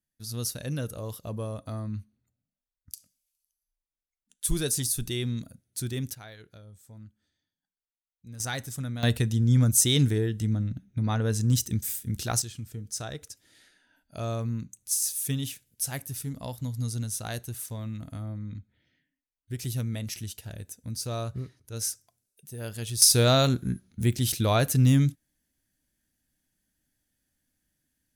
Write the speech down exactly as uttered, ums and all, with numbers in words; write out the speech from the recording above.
sowas verändert auch, aber ähm, zusätzlich zu dem, zu dem Teil äh, von einer Seite von Amerika, die niemand sehen will, die man normalerweise nicht im, im klassischen Film zeigt, ähm, finde ich, zeigt der Film auch noch nur so eine Seite von ähm, wirklicher Menschlichkeit. Und zwar, mhm. dass der Regisseur wirklich Leute nimmt,